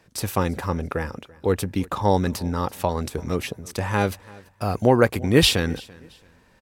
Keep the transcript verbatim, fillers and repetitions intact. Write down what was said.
to find common ground, or to be calm and to not fall into emotions, to have uh, more recognition